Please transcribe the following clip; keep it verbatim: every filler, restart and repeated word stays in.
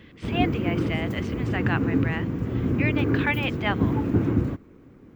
Sandy, I said, as soon as I got my breath, you're an incarnate devil.